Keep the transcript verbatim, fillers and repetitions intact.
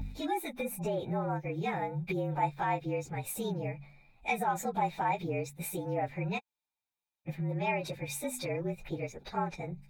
He was at this date no longer young, being by five years my senior, as also by five years the senior of her next, from the marriage of her sister with Peters of Taunton.